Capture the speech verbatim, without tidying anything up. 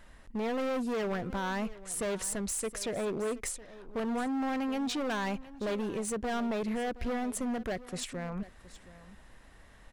Nearly a year went by, save some six or eight weeks, when one morning in July, Lady Isabel made her appearance in the breakfast room.